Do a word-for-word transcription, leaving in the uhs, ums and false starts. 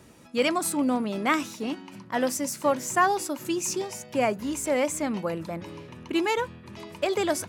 y haremos un homenaje a los esforzados oficios que allí se desenvuelven. Primero, el de los